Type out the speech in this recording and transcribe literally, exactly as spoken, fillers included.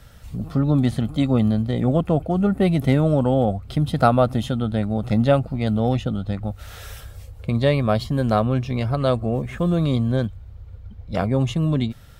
붉은 빛을 띠고 있는데, 요것도 꼬들빼기 대용으로 김치 담아 드셔도 되고 된장국에 넣으셔도 되고 굉장히 맛있는 나물 중에 하나고 효능이 있는 약용 식물이